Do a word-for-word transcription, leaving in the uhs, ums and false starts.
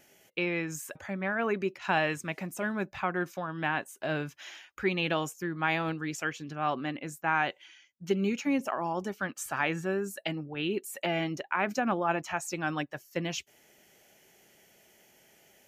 is primarily because my concern with powdered formats of prenatals through my own research and development is that the nutrients are all different sizes and weights. And I've done a lot of testing on like the finished